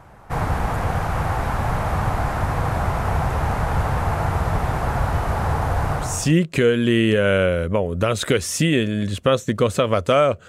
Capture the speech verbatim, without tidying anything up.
Si que les... Euh, bon, dans ce cas-ci, je pense que les conservateurs